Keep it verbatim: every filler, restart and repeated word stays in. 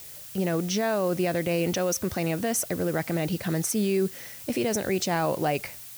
you know, Joe the other day, and Joe was complaining of this. I really recommend he come and see you. If he doesn't reach out, like,